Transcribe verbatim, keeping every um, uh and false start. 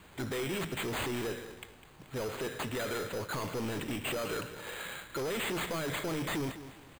Eubates, but you'll see that they'll fit together, they'll complement each other. Galatians five twenty-two